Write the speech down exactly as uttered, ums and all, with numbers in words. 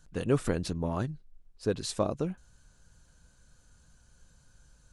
"They're no friends of mine," said his father.